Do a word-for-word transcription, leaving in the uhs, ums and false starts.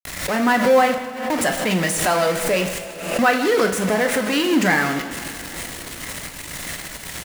Why, my boy, that's a famous fellow, faith. Why, you look the better for being drowned.